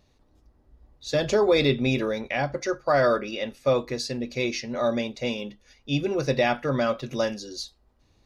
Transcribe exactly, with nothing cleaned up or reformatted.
Center-weighted metering, aperture priority, and focus indication are maintained, even with adapter-mounted lenses.